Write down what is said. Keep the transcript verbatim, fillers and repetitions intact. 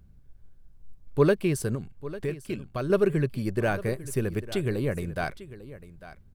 புலகேசனும் தெற்கில் பல்லவர்களுக்கு எதிராக சில வெற்றிகளை அடைந்தார்.